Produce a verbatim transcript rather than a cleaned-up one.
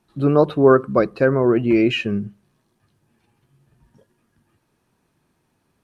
do not work by thermal radiation.